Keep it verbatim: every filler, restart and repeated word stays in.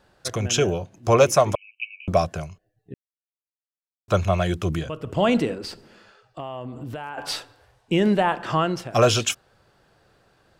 skończyło, polecam wam debatę. Dostępna na YouTubie. Ale rzecz